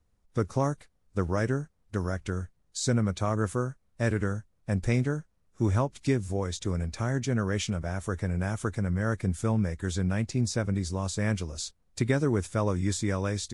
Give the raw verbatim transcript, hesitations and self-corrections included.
But Clarke, the writer, director, cinematographer, editor, and painter, who helped give voice to an entire generation of African and African American filmmakers in nineteen seventies Los Angeles, together with fellow U C L A students.